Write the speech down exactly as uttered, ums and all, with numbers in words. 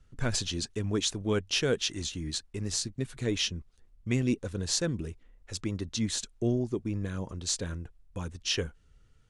Passages in which the word church is used in this signification merely of an assembly has been deduced all that we now understand by the church.